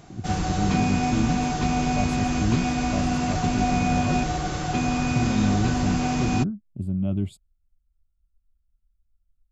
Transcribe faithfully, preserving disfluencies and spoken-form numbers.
which is equivalent to is another